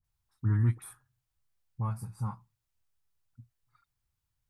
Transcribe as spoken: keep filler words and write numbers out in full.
Le luxe. Ouais, c'est ça.